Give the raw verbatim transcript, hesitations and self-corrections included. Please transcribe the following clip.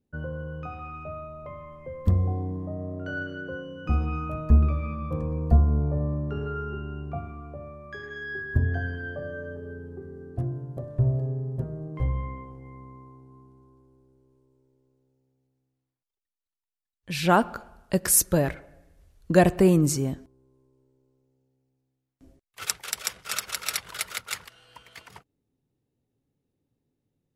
Жак Экспер. Гортензия.